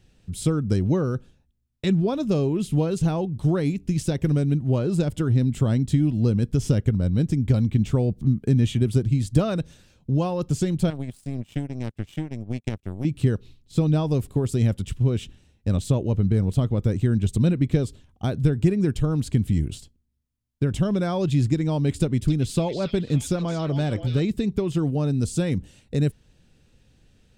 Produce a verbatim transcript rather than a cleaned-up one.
absurd they were. And one of those was how great the Second Amendment was after him trying to limit the Second Amendment and gun control initiatives that he's done, while at the same time we've seen shooting after shooting week after week here. So now, of course, they have to push an assault weapon ban. We'll talk about that here in just a minute because uh, they're getting their terms confused. Their terminology is getting all mixed up between assault weapon and semi-automatic. They think those are one and the same. And if